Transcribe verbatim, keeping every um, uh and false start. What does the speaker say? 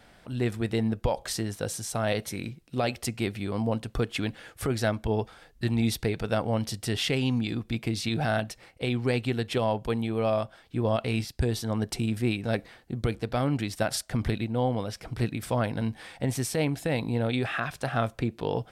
live within the boxes that society like to give you and want to put you in. For example, the newspaper that wanted to shame you because you had a regular job when you are you are a person on the T V. Like, you break the boundaries. That's completely normal. That's completely fine. And and it's the same thing. You know, you have to have people